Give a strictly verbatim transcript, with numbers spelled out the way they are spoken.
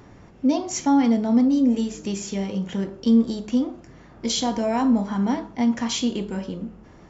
Names found in the nominees' list This Year include Ying E Ding Isadhora Mohamed and Khalil Ibrahim